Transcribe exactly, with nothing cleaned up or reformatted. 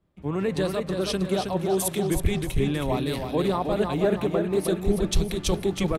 उन्होंने जैसा प्रदर्शन किया अब वो उसके विपरीत खेलने वाले हैं और यहाँ पर अय्यर के बनने से खूब छक्के चौके की